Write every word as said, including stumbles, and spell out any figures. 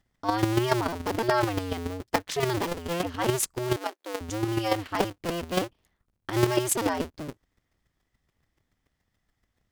ಆ ನಿಯಮ ಬದಲಾವಣೆಯನ್ನು ತಕ್ಷಣದಲ್ಲಿಯೇ ಹೈಸ್ಕೂಲ್ ಮತ್ತು ಜೂನಿಯರ್ ಹೈ ಪ್ಲೇಗೆ ಅನ್ವಯಿಸಲಾಯಿತು.